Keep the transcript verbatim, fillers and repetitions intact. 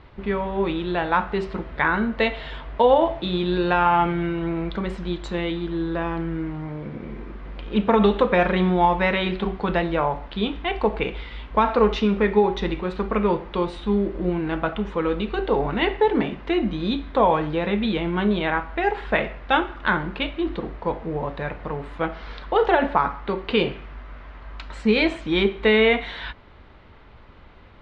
il latte struccante o il, um, come si dice, il, um, il prodotto per rimuovere il trucco dagli occhi. Ecco che quattro o cinque gocce di questo prodotto su un batuffolo di cotone permette di togliere via in maniera perfetta anche il trucco waterproof. Oltre al fatto che se siete